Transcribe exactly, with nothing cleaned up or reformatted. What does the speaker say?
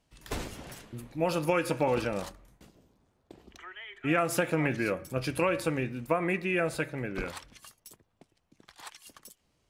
Možda dvojica pogođena. I jedan second mid bio. Znači trojica mid, dva mid i jedan second mid bio.